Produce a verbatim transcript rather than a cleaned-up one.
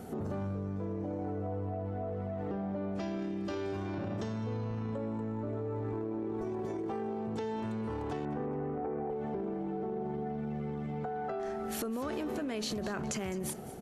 For more information about T E N S,